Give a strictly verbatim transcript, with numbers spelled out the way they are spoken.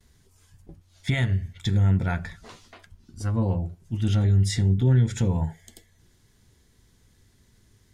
Wiem, czego nam brak! Zawołał, uderzając się dłonią w czoło.